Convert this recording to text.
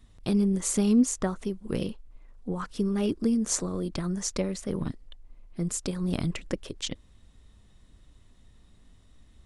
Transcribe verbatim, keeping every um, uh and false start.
and in the same stealthy way, walking lightly and slowly down the stairs they went, and Stanley entered the kitchen.